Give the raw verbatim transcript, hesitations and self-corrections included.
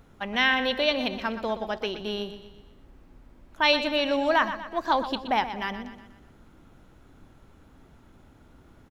วันหน้านี้ก็ยังเห็นทำตัวปกติดีใครจะไปรู้ล่ะว่าเขาคิดแบบนั้น